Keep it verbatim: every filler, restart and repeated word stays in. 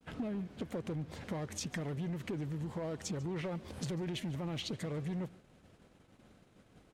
No i to potem po akcji karabinów, kiedy wybuchła akcja Burza, zdobyliśmy dwanaście karabinów.